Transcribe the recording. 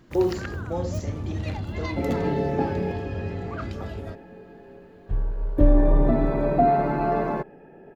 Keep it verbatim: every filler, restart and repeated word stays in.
Who's the most sentimental one?